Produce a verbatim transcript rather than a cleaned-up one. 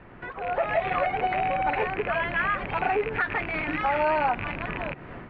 อะไรนะหักคะแนนเออ